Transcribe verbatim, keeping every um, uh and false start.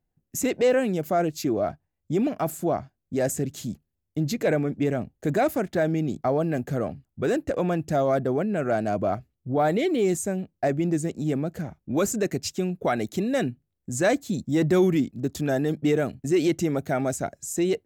Sai ɓeran ya fara cewa, yi min afuwa, ya sarki, in ji ƙaramin ɓeran, ka gafarta mini a wannan karon, ba zan taɓa mantawa da wannan rana ba. Wane ne ya san abin da zan iya maka wasu daga cikin kwanakin nan? Zaki ya daure da tunanin ɓeran zai iya taimaka masa, sai ya